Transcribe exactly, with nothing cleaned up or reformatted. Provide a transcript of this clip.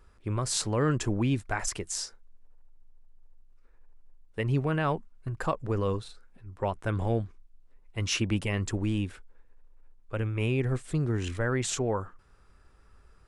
You must learn to weave baskets." Then he went out and cut willows and brought them home, and she began to weave, but it made her fingers very sore.